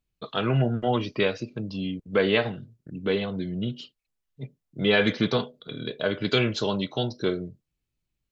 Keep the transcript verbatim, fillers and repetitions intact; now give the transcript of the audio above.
un long moment où j'étais assez fan du Bayern, du Bayern de Munich. Mais avec le temps, avec le temps, je me suis rendu compte que